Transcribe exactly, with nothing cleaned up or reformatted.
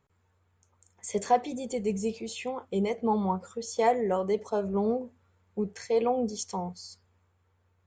Cette rapidité d'exécution est nettement moins cruciale lors d'épreuves longues ou très longues distances.